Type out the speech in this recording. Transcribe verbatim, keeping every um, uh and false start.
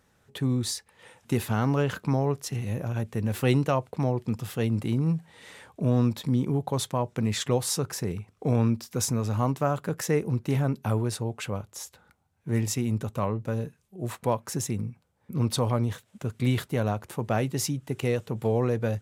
Haus die Fähnrich gemalt. Er hat einen Freund abgemalt und eine Freundin. Und mein Urgroßpapa war Schlosser. Und das waren also Handwerker. Und die haben auch so geschwätzt, weil sie in der Talbe aufgewachsen sind. Und so habe ich den gleichen Dialekt von beiden Seiten gehört, obwohl eben